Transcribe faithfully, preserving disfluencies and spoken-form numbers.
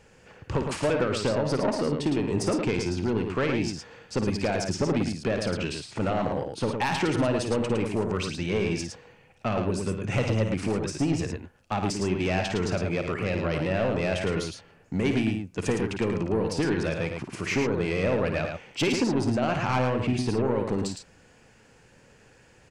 poke fun at ourselves, and also, too, in, in some cases, really praise some of these guys, because some of these bets are just phenomenal. So Astros minus one twenty-four versus the A's uh, was the head-to-head before the season. Obviously, the Astros having the upper hand right now, and the Astros maybe the favorite to go to the World Series, I think, for sure in the A L right now. Jason was not high on Houston or Oakland